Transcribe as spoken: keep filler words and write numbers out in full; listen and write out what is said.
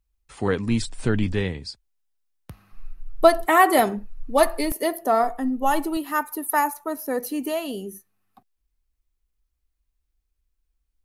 For at least thirty days. But Adam, what is iftar and why do we have to fast for thirty days?